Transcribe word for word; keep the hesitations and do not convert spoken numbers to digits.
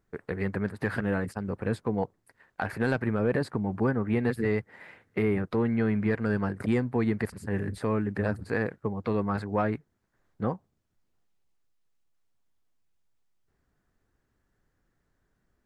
Evidentemente estoy generalizando, pero es como, al final la primavera es como, bueno, vienes de eh, otoño, invierno de mal tiempo y empieza a salir el sol, empieza a ser como todo más guay, ¿no?